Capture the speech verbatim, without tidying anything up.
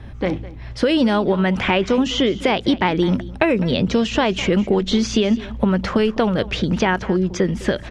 对，所以呢，我们台中市在一百零二年就率全国之先，我们推动了平价托育政策。